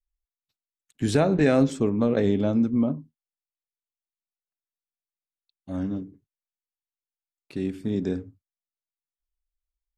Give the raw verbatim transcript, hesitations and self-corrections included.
Güzeldi ya sorular. Eğlendim ben. Aynen. Keyifliydi.